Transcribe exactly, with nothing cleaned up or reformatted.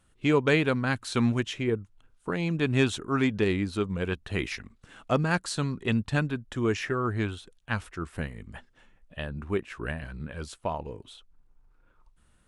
He obeyed a maxim which he had framed in his early days of meditation, a maxim intended to assure his after fame, and which ran as follows: